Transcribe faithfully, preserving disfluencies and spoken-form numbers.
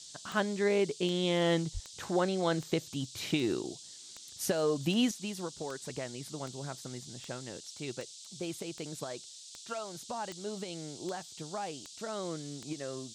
hundred twenty-one fifty-two. So these these reports, again, these are the ones, we'll have some of these in the show notes too, but they say things like, drone spotted moving left to right, drone, you know,